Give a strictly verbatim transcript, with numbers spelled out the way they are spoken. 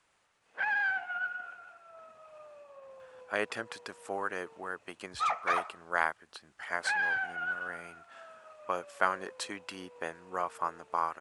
I attempted to ford it where it begins to break in rapids and passing over the moraine, but found it too deep and rough on the bottom.